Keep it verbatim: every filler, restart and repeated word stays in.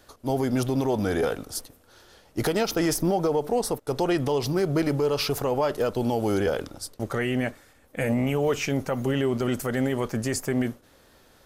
новой международной реальности. И, конечно, есть много вопросов, которые должны были бы расшифровать эту новую реальность. В Украине не очень-то были удовлетворены вот действиями